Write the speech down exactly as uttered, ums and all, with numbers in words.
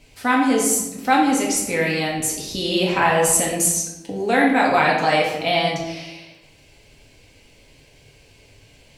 From his from his experience, he has since learned about wildlife, and